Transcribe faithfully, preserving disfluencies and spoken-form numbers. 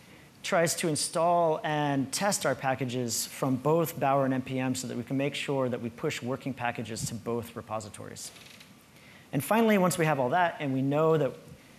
tries to install and test our packages from both Bower and N P M so that we can make sure that we push working packages to both repositories. And finally, once we have all that and we know that